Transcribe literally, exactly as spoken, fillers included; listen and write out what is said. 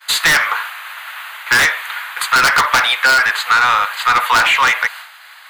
stem. Okay? It's not a campanita and it's not a it's not a flashlight.